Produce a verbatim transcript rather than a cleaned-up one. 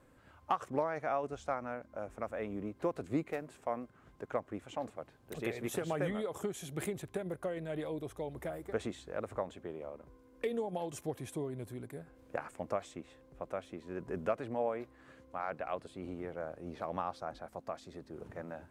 Acht belangrijke auto's staan er uh, vanaf één juli tot het weekend van de Grand Prix van Zandvoort. Dus, okay, dus zeg maar juli, augustus, begin september kan je naar die auto's komen kijken? Precies, de hele vakantieperiode. Enorme autosporthistorie natuurlijk, hè? Ja, fantastisch. Fantastisch. Dat is mooi. Maar de auto's die hier, hier allemaal staan zijn fantastisch natuurlijk. En uh,